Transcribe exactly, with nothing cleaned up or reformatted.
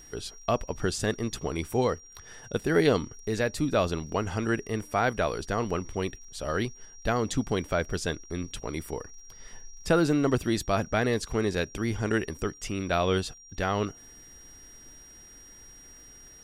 up a percent in twenty-four. Ethereum is at two thousand one hundred five dollars, down one point, sorry, down two point five percent in twenty-four. Tether's in the number three spot. Binance Coin is at three hundred thirteen dollars, down